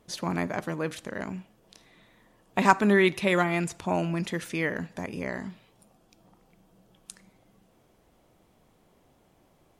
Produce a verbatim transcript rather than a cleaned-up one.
one I've ever lived through. I happened to read Kay Ryan's poem Winter Fear that year.